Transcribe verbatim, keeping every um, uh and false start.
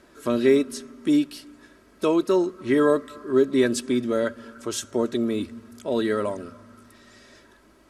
Van Reet, Peak, Total, Heroic, Ridley and Speedwear for supporting me all year long.